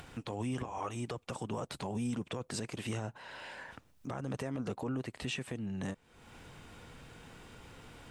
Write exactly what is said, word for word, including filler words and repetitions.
طويلة عريضة بتاخد وقت طويل وبتقعد تذاكر فيها. بعد ما تعمل ده كله تكتشف ان